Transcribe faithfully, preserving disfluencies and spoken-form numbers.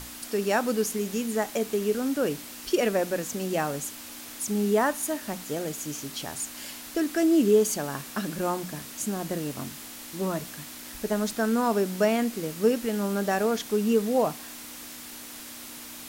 что я буду следить за этой ерундой. Первая бы рассмеялась. Смеяться хотелось и сейчас. Только не весело, а громко, с надрывом. Горько, потому что новый Бентли выплюнул на дорожку его,